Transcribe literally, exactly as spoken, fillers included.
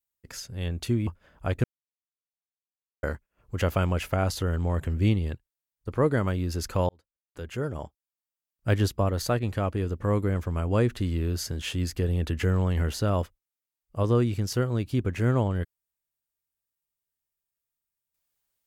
and two, I can which I find much faster and more convenient. The program I use is called The Journal. I just bought a second copy of the program for my wife to use since she's getting into journaling herself, although you can certainly keep a journal on your